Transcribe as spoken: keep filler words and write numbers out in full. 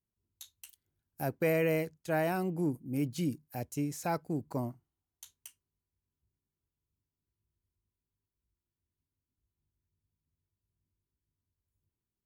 Àpẹẹrẹ triangle méjì àti circle kan.